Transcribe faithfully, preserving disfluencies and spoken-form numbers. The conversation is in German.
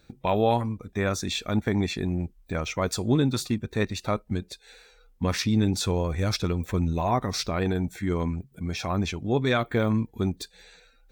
Bauer, der sich anfänglich in der Schweizer Uhrenindustrie betätigt hat, mit Maschinen zur Herstellung von Lagersteinen für mechanische Uhrwerke und